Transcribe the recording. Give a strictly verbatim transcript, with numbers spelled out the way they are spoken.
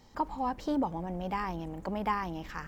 ก็เพราะว่าพี่บอกว่ามันไม่ได้ไงมันก็ไม่ได้ไงคะ